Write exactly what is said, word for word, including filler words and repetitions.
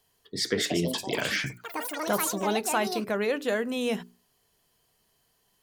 especially into the ocean. That's one exciting career journey.